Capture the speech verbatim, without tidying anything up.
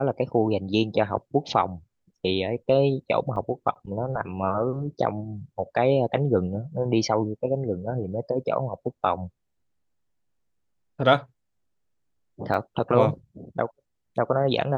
đó là cái khu dành riêng cho học quốc phòng. Thì ở cái chỗ mà học quốc phòng nó nằm ở trong một cái cánh rừng đó. Nó đi sâu vô cái cánh rừng đó thì mới tới chỗ học quốc phòng. Thật đó. Thật thật Ờ. luôn, đâu đâu có nói giỡn đâu.